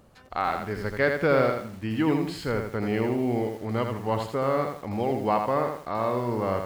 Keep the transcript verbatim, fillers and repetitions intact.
Ah, des d'aquest dilluns teniu una proposta molt guapa al